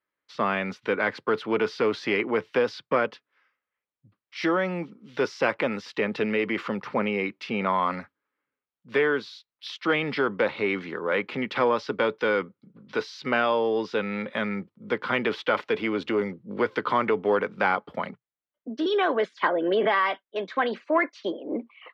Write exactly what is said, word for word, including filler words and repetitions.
signs that experts would associate with this, but during the second stint, and maybe from twenty eighteen on, there's stranger behavior, right? Can you tell us about the the smells and and the kind of stuff that he was doing with the condo board at that point? Dino was telling me that in twenty fourteen,